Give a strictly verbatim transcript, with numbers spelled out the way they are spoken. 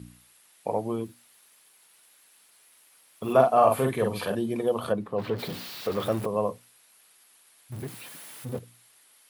موجود. لا افريقيا مش خليج، اللي جاب الخليج في افريقيا، فدخلت غلط. لا